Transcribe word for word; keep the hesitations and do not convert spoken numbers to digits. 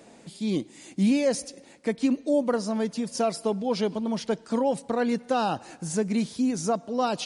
Есть каким образом войти в Царство Божие, потому что кровь пролита за грехи, за плач.